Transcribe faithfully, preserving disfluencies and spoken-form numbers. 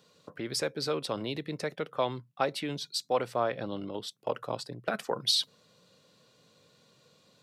Our previous episodes on needipintech dot com, iTunes, Spotify, and on most podcasting platforms.